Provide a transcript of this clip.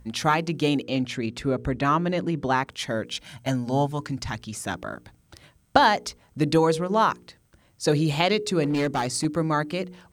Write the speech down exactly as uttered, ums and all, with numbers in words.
and tried to gain entry to a predominantly black church in Louisville, Kentucky suburb. But the doors were locked, so he headed to a nearby supermarket